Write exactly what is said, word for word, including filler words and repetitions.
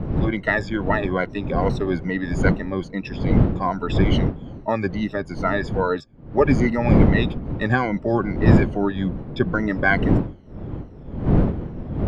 including Kyzir White, who I think also is maybe the second most interesting conversation on the defensive side as far as what is he going to make and how important is it for you to bring him back in.